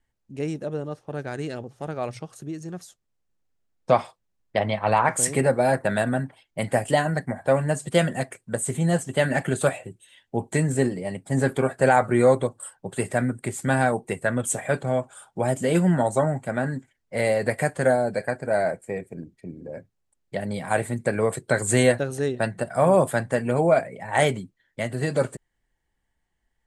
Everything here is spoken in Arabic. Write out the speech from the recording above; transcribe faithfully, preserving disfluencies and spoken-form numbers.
جيد ابدا ان انا اتفرج عليه. انا بتفرج على شخص بيأذي نفسه. صح. يعني على انت عكس فاهم. كده بقى تماما، انت هتلاقي عندك محتوى الناس بتعمل اكل، بس في ناس بتعمل اكل صحي وبتنزل، يعني بتنزل تروح تلعب رياضة وبتهتم بجسمها وبتهتم بصحتها. وهتلاقيهم معظمهم كمان آه، دكاترة دكاترة في في ال- في ال- يعني عارف انت اللي هو في التغذية. التغذيه. فانت مم. اه فانت اللي هو عادي، يعني انت تقدر